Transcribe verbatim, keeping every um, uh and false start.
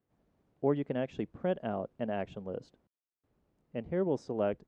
or you can actually print out an action list. And here we'll select